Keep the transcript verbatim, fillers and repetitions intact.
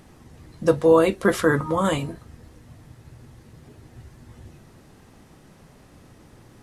The boy preferred wine.